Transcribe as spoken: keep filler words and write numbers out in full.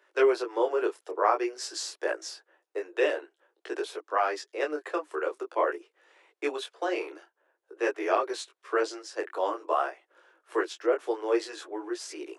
There was a moment of throbbing suspense, and then, to the surprise and the comfort of the party, it was plain that the august presence had gone by, for its dreadful noises were receding.